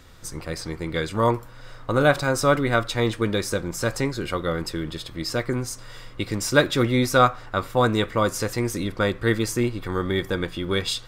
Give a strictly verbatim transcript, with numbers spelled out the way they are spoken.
in case anything goes wrong. On the left hand side we have change Windows seven settings, which I'll go into in just a few seconds. You can select your user and find the applied settings that you've made previously. You can remove them if you wish,